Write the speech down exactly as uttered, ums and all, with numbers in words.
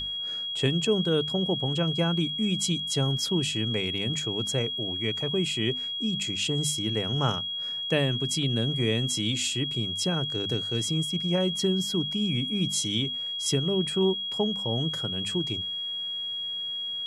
沉重的通货膨胀压力预计将促使美联储在五月开会时一举升息两码，但不计能源及食品价格的核心 C P I 增速低于预期，显露出通膨可能触顶。